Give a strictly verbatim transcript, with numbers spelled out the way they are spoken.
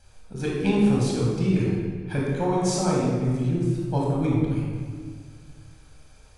The infancy of Deer had coincided with the youth of Gwynplaine.